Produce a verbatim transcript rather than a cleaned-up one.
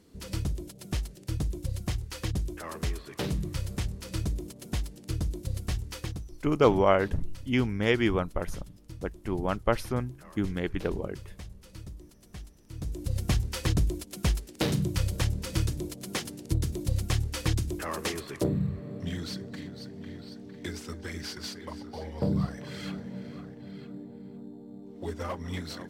To the world, you may be one person, but to one person, you may be the world. Our music. Music is the basis of all life. Without music,